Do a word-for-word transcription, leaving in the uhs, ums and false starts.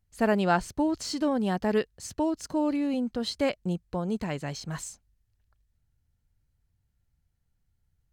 さらにはスポーツ指導にあたるスポーツ交流員として日本に滞在します。